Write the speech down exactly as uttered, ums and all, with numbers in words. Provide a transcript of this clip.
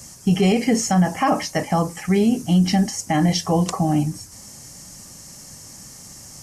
He gave his son a pouch that held three ancient Spanish gold coins.